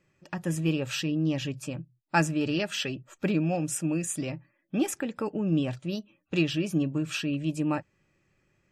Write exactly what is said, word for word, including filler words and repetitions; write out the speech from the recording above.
от озверевшей нежити. Озверевшей в прямом смысле. Несколько умертвий, при жизни бывшие, видимо,